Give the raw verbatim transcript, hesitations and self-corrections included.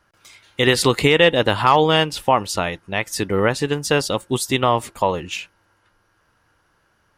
It is located at the Howlands farm site next to the residences of Ustinov College.